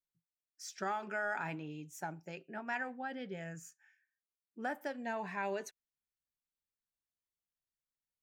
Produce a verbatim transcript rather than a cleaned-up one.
stronger. I need something, no matter what it is, let them know how it's